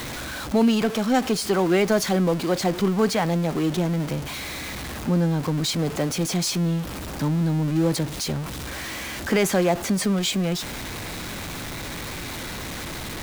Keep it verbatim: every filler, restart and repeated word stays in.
몸이 이렇게 허약해지도록 왜 더 잘 먹이고 잘 돌보지 않았냐고 얘기하는데 무능하고 무심했던 제 자신이 너무너무 미워졌죠. 그래서 얕은 숨을 쉬며